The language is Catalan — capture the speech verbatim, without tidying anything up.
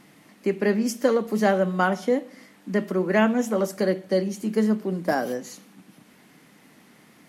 Té prevista la posada en marxa de programes de les característiques apuntades.